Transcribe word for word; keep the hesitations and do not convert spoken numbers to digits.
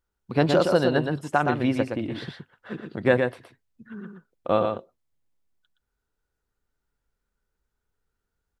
ما كانش اصلا الناس بتستعمل فيزا كتير. بجد. اه.